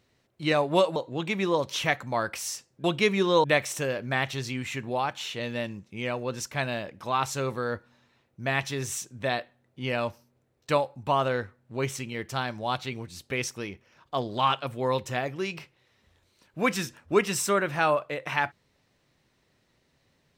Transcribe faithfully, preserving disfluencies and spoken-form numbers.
Yeah, we'll, we'll give you little check marks. We'll give you a little next to matches you should watch, and then, you know, we'll just kind of gloss over matches that, you know, don't bother wasting your time watching, which is basically a lot of World Tag League, which is which is sort of how it happened.